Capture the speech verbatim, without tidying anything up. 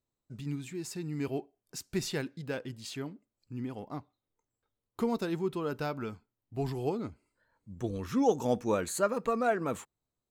Binous U S A numéro spécial I D A édition numéro un. Comment allez-vous autour de la table ? Bonjour Ron. Bonjour Grand Poil, ça va pas mal ma foi.